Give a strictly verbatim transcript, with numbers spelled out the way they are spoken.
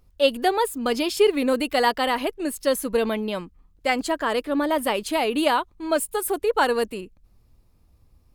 एकदमच मजेशीर विनोदी कलाकार आहेत मिस्टर सुब्रमण्यम. त्यांच्या कार्यक्रमाला जायची आयडिया मस्तच होती, पार्वती.